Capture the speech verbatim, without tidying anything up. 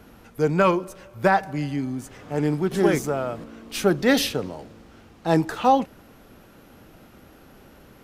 the notes that we use and in which is uh, traditional and cultural.